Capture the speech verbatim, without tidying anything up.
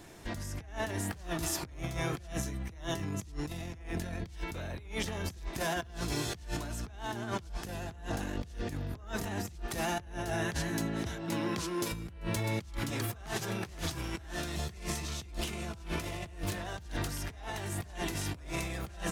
Пускай остались мы в разоконтинентах, Парижем, Амстердамом, Москва, Алмата, любовь навсегда. Не важно между нами тысячи километров, пускай остались мы в